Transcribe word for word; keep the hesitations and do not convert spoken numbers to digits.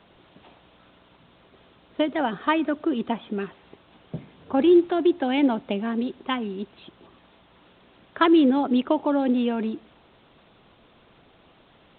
それでは拝読いたします。コリント人への手紙だいいち。神の御心により。